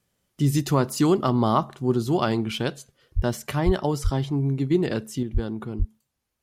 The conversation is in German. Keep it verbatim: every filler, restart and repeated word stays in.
Die Situation am Markt wurde so eingeschätzt, dass keine ausreichenden Gewinne erzielt werden können.